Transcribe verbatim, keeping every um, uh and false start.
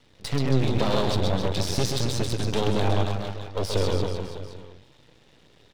ten million dollars in larger systems that's been doled out. Also,